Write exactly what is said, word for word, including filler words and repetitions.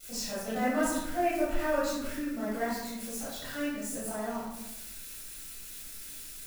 Miss Husband, I must pray for power to prove my gratitude for such kindness as I offer.